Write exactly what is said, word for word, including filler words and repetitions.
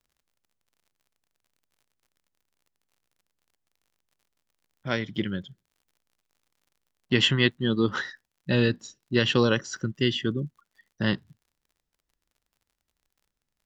Hayır, girmedim. Yaşım yetmiyordu. Evet, yaş olarak sıkıntı yaşıyordum. Yani